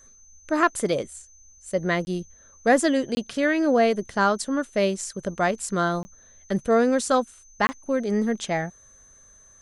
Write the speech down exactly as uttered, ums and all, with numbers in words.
"Perhaps it is," said Maggie, resolutely clearing away the clouds from her face with a bright smile and throwing herself backward in her chair.